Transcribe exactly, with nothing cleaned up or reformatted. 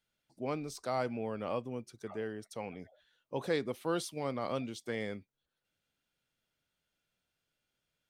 one to Sky Moore and the other one to Kadarius Toney. Okay, the first one I understand.